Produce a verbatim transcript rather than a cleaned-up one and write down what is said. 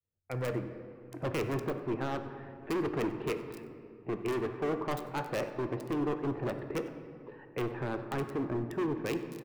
I'm ready. Okay, first up we have Fingerprint Kit. It is a four-cost asset with a single internet pip. It has item and tool trace,